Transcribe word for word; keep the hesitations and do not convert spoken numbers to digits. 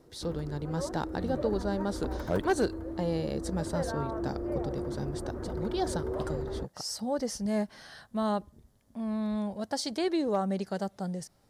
エピソードになりました。ありがとうございます、はい、まず、えー、つまりさんそういったことでございました。じゃあ森谷さんいかがでしょうか。そうですね、まあ、うーん私デビューはアメリカだったんです。